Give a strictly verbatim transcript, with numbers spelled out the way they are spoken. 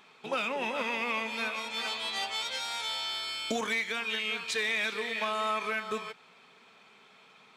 ഉറികളിൽ ചേരുമാറെടു